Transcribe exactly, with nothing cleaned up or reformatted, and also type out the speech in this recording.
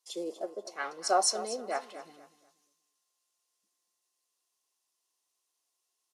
street of the town is also named after him.